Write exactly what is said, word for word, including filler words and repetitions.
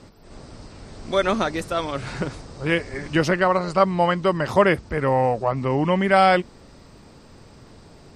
Bueno, aquí estamos. Oye, yo sé que habrás estado en momentos mejores, pero cuando uno mira el